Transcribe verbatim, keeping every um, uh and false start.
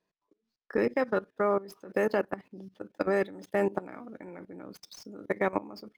Kõigepealt proovis ta tere tähtede tätoveerimist enda näol, enne kui nõustus seda tegema oma sõbrale.